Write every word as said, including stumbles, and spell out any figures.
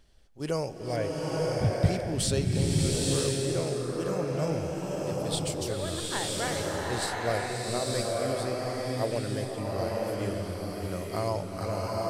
We don't, like, when people say things in the world, we don't, we don't know if it's true. True or not, right. It's like, when I make music, I want to make you, like, feel, you know, I don't, I don't,